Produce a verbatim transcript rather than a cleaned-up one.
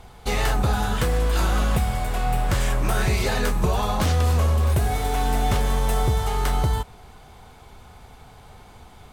Небо, моя любовь.